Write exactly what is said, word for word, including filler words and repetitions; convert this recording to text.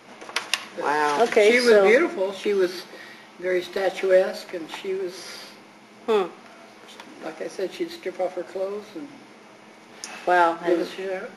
Wow. Okay, she was so beautiful. She was very statuesque, and she was, hmm. like I said, she'd strip off her clothes and. Wow. It was,